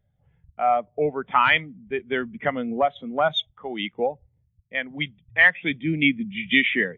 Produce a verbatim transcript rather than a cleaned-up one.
Uh, over time, they're becoming less and less co-equal, and we actually do need the judiciary.